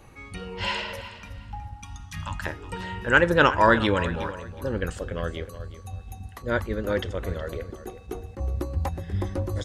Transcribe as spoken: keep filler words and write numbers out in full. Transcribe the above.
Okay. I'm not even gonna argue anymore. I'm not even gonna fucking argue. Not even going to fucking argue.